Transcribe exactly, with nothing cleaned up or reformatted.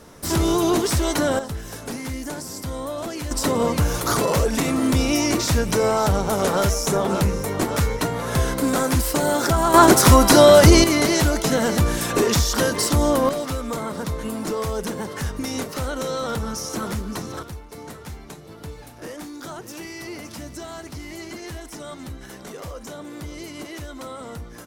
تو شده بی دستای تو خالی میشه دستم من فقط خدایی رو که عشق تو به من داده میپرستم انقدری که درگیرتم یادم میره من